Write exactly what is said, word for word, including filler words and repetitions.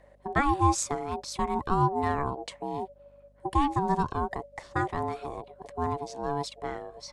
By his side stood an old gnarled tree, who gave the little ogre a clout on the head with one of his lowest boughs.